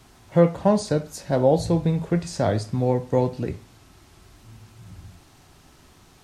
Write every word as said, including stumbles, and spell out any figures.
Her concepts have also been criticized more broadly.